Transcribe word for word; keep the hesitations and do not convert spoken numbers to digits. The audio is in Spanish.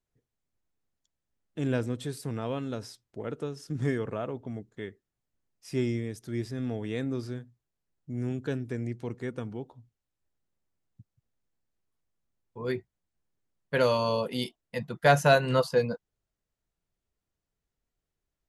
En las noches sonaban las puertas medio raro, como que si estuviesen moviéndose. Nunca entendí por qué tampoco. Uy, pero y en tu casa no sé, no-